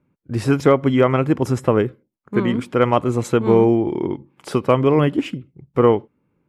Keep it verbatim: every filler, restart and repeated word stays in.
Když se třeba podíváme na ty podsestavy, který hmm. už teda máte za sebou, hmm. co tam bylo nejtěžší pro